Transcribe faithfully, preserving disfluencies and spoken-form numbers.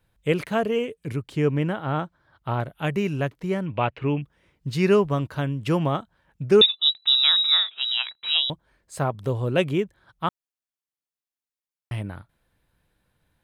ᱮᱞᱠᱷᱟ ᱨᱮ ᱨᱩᱠᱷᱤᱭᱟᱹ ᱢᱮᱱᱟᱜᱼᱟ ᱟᱨ ᱟᱹᱰᱤ ᱞᱟᱹᱠᱛᱤᱭᱟᱱ ᱵᱟᱛᱷᱨᱩᱢ, ᱡᱤᱨᱟᱹᱣ ᱵᱟᱝᱠᱷᱟᱱ ᱡᱚᱢᱟᱜ, ᱫᱟᱹᱲ ᱥᱟᱵ ᱫᱚᱦᱚ ᱞᱟᱹᱜᱤᱫ ᱛᱟᱦᱮᱱᱟ ᱾